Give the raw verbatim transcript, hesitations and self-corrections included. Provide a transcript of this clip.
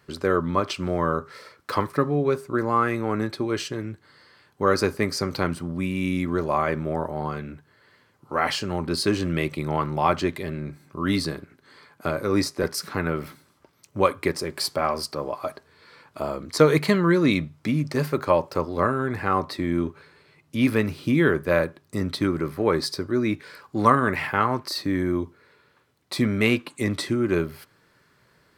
They're much more comfortable with relying on intuition, whereas I think sometimes we rely more on rational decision making, on logic and reason. Uh, at least that's kind of what gets espoused a lot. Um, so it can really be difficult to learn how to even hear that intuitive voice, to really learn how to to make intuitive